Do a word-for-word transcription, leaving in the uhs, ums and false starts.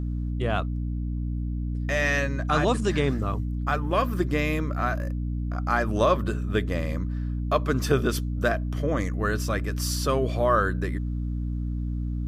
Yeah. And I, I love the game, though. I love the game. I I loved the game up until this that point where it's like it's so hard that you're